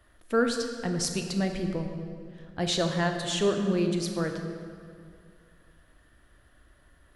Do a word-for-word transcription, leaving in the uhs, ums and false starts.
First, I must speak to my people. I shall have to shorten wages for it.